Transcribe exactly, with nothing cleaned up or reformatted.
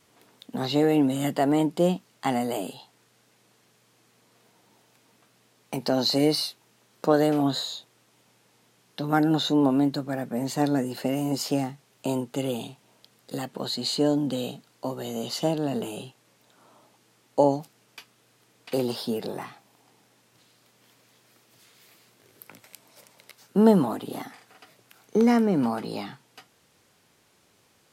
nos lleva inmediatamente a la ley. Entonces podemos tomarnos un momento para pensar la diferencia entre la posición de obedecer la ley o elegirla. Memoria. La memoria.